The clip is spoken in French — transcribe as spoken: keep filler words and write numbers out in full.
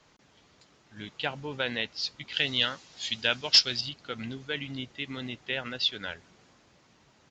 Le karbovanets ukrainien fut d'abord choisi comme nouvelle unité monétaire nationale.